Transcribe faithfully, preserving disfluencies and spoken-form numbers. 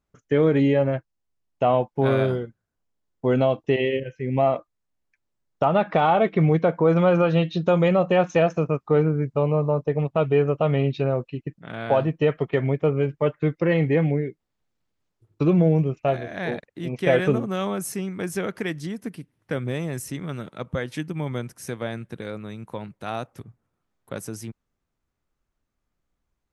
teoria, né? Tal, É, por, por não ter, assim, uma. Tá na cara que muita coisa, mas a gente também não tem acesso a essas coisas, então não, não tem como saber exatamente, né? O que, que é, pode ter, porque muitas vezes pode surpreender muito todo mundo, sabe? é, Tipo, e um querendo ou certo. não, assim, mas eu acredito que também, assim, mano, a partir do momento que você vai entrando em contato com essas